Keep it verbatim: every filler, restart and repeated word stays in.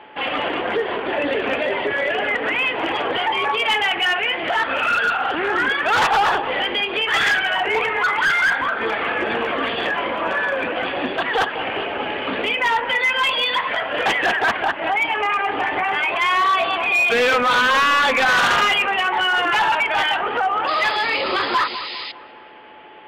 Pero maga.